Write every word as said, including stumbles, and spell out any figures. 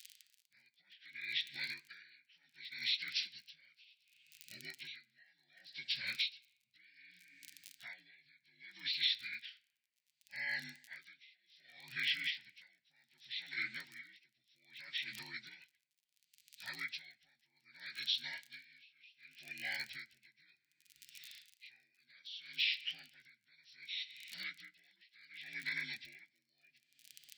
is whether A, Trump is going to stick to the text, or what does he wander off the text? B, how well he delivers the speech. Um, I think so far his use of a teleprompter for somebody who never used it before is actually very good. I read teleprompter every night. It's not the easiest thing for a lot of people to do. So in that sense, Trump, I think, benefits. I think people understand he's only been in the political